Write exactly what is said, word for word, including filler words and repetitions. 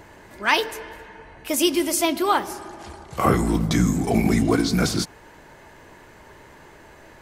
Right? Because he'd do the same to us. I will do only what is necessary.